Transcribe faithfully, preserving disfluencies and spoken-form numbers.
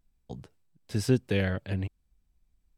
to sit there and